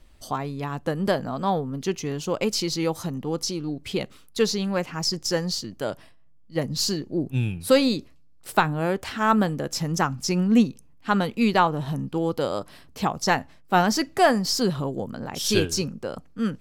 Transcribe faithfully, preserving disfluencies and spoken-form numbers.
怀疑啊等等哦，那我们就觉得说，哎，其实有很多纪录片就是因为它是真实的人事物，嗯，所以反而他们的成长经历，他们遇到的很多的挑战，反而是更适合我们来借鉴的。嗯，